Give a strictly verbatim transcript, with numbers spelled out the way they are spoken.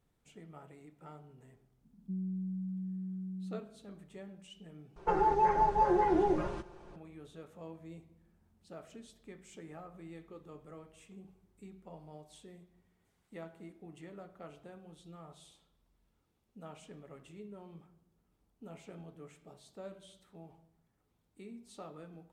Przy Maryi Panny. Sercem wdzięcznym mu Józefowi za wszystkie przejawy Jego dobroci i pomocy, jakiej udziela każdemu z nas, naszym rodzinom, naszemu duszpasterstwu i całemu